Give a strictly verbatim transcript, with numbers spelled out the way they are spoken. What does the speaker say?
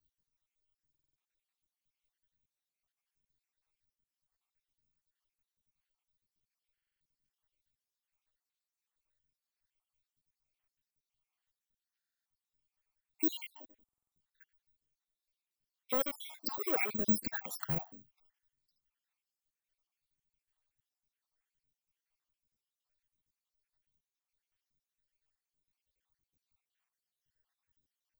どういうアイドル好きなんですか？